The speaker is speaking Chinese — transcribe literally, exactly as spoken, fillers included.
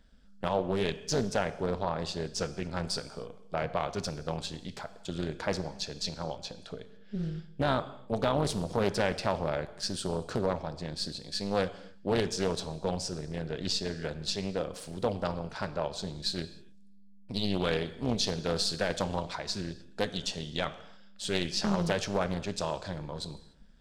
然后我也正在规划一些整并和整合，来把这整个东西一开就是开始往前进和往前推。嗯，那我刚刚为什么会再跳回来是说客观环境的事情，是因为我也只有从公司里面的一些人心的浮动当中看到的事情是，你以为目前的时代状况还是跟以前一样，所以想要再去外面去找找看有没有什么